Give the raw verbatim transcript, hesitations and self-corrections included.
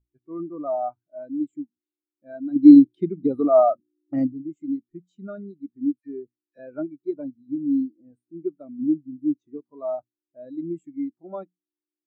Toronto la nishu nangi kidu gazola dindishi ni tuchinani di permit rangi kedan yini singap dam ni dindi chirotola limishu gi thoma